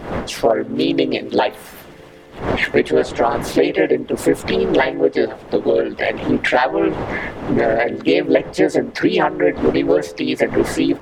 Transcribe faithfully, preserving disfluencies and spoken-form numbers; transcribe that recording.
for meaning in life, which was translated into fifteen languages of the world, and he traveled uh, and gave lectures in three hundred universities and received